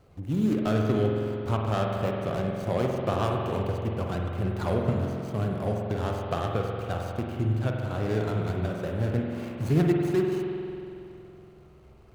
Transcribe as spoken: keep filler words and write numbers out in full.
Wie also Papa trägt so einen Zeus-Bart und es gibt auch einen Kentauren, das ist so ein aufblasbares Plastik-Hinterteil an einer Sängerin. Sehr witzig.